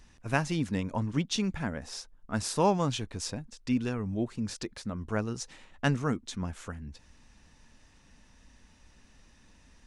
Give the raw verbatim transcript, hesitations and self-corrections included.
That evening, on reaching Paris, I saw Monsieur Cassette, dealer in walking sticks and umbrellas, and wrote to my friend.